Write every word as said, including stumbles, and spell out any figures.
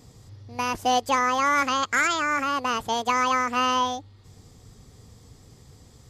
Message आया है, आया है, मैसेज आया है।